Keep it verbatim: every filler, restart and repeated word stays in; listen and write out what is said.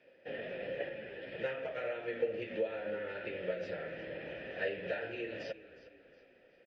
Napakarami pong hidwaan ng ating bansa ay dahil sa